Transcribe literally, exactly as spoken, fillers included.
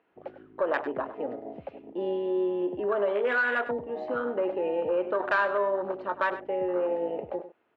con la aplicación. Y, y bueno, yo he llegado a la conclusión de que he tocado mucha parte de